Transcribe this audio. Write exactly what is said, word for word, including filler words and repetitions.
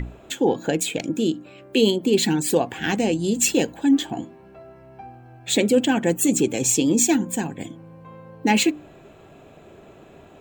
处和全地，并地上所爬的一切昆虫。神就照着自己的形象造人，乃是